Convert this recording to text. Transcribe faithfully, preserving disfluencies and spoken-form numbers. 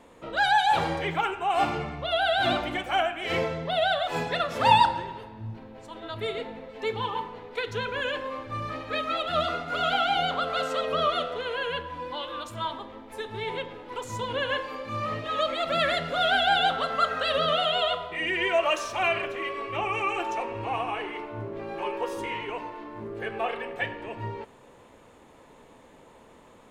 Ti calma, ti che temi, e lasciate, son la vittima che geme, e non ho salvate, alla strazia di rossore, la mia vita abbatterò. Io lasciarti non giammai, non possio che m'ar l'intento.